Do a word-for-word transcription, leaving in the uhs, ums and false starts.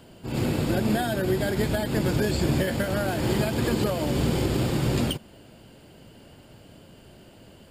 Doesn't matter, we got to get back in position here. Alright, you got the control.